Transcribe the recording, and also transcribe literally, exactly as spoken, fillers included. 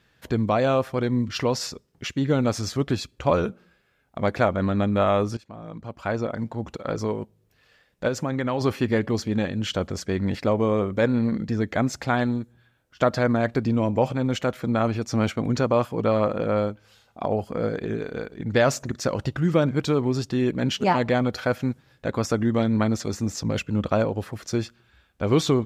auf dem Weiher vor dem Schloss spiegeln, das ist wirklich toll. Aber klar, wenn man dann da sich mal ein paar Preise anguckt, also da ist man genauso viel Geld los wie in der Innenstadt. Deswegen, ich glaube, wenn diese ganz kleinen Stadtteilmärkte, die nur am Wochenende stattfinden, da habe ich jetzt zum Beispiel in Unterbach oder äh, auch äh, in Wersten gibt es ja auch die Glühweinhütte, wo sich die Menschen ja. immer gerne treffen. Da kostet der Glühwein meines Wissens zum Beispiel nur drei Euro fünfzig. Da wirst du